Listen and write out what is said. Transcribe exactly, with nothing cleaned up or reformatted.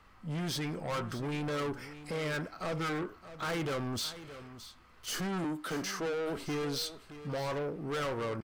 using Arduino and other items to control his model railroad.